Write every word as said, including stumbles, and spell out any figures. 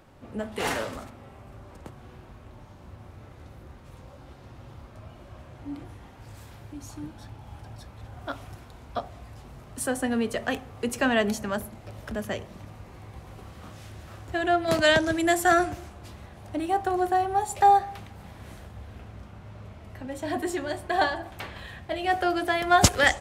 なんて言うんだろうな、ああスタッフさんが見えちゃう。はい、内カメラにしてますください。フォローもご覧の皆さんありがとうございました。壁車外しました。ありがとうございます。